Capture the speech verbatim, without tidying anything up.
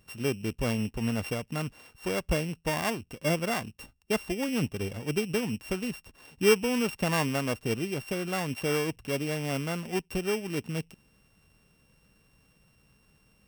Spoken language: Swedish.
luddig poäng på mina köp, men får jag poäng på allt, överallt? Jag får ju inte det, och det är dumt, för visst, eurobonus kan användas till resor, lounger och uppgraderingar, men otroligt mycket